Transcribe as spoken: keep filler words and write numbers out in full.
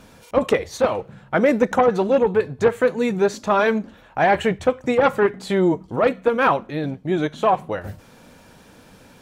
Okay, so I made the cards a little bit differently this time. I actually took the effort to write them out in music software.